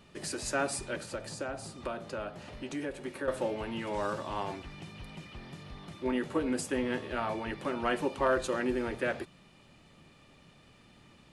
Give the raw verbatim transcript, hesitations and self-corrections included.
A success, a success, but uh, you do have to be careful when you're um, when you're putting this thing, uh, when you're putting rifle parts or anything like that.